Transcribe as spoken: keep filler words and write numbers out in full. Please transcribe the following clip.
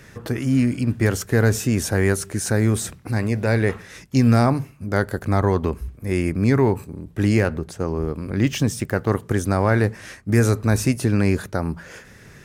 И имперская Россия, и Советский Союз, они дали и нам, да, как народу, и миру плеяду целую личностей, которых признавали безотносительно их там